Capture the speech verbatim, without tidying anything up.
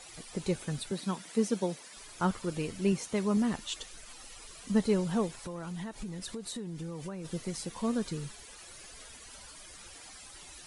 The difference was not visible. Outwardly, at least, they were matched. But ill health or unhappiness would soon do away with this equality.